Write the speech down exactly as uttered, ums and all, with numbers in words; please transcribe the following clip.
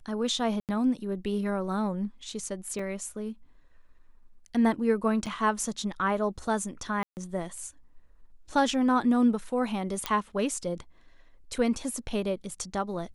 I wish I had known that you would be here alone, she said seriously, and that we were going to have such an idle, pleasant time as this. Pleasure not known beforehand is half wasted. To anticipate it is to double it.